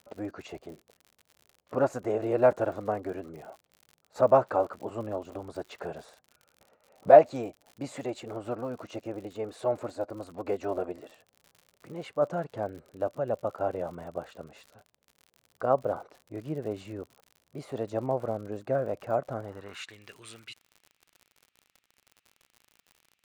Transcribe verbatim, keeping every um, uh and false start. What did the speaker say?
Uyku çekin. Burası devriyeler tarafından görünmüyor. Sabah kalkıp uzun yolculuğumuza çıkarız. Belki bir süre için huzurlu uyku çekebileceğimiz son fırsatımız bu gece olabilir. Güneş batarken lapa lapa kar yağmaya başlamıştı. Gabrand, Yugir ve Jiyub bir süre cama vuran rüzgar ve kar taneleri eşliğinde uzun bir